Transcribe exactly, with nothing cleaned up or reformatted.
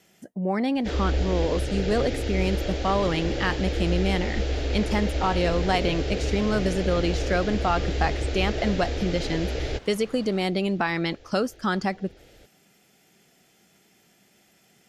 Warning and haunt rules. You will experience the following at McKamey Manor. Intense audio, lighting, extreme low visibility, strobe and fog effects, damp and wet conditions, physically demanding environment, close contact with